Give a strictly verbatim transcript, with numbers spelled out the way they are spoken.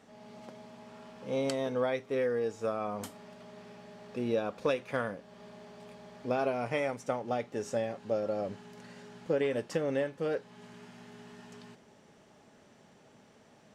and right there is uh, the uh, plate current. A lot of hams don't like this amp, but um, put in a tune input.